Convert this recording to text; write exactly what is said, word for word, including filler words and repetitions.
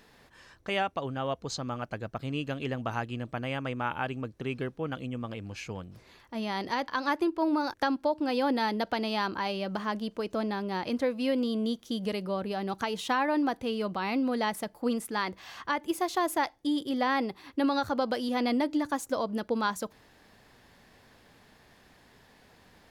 Kaya paunawa po sa mga tagapakinig, ang ilang bahagi ng panayam ay maaaring mag-trigger po ng inyong mga emosyon. Ayan, at ang ating pong mga tampok ngayon na, na panayam ay bahagi po ito ng uh, interview ni Nikki Gregorio ano, kay Sharon Mateo Barn mula sa Queensland. At isa siya sa iilan ng mga kababaihan na naglakas loob na pumasok